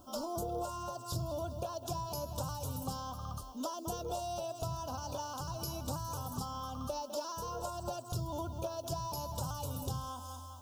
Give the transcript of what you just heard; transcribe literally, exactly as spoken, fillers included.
धुआं छूट जाए ना मन में बढ़ल है घमंड जवन टूट जाए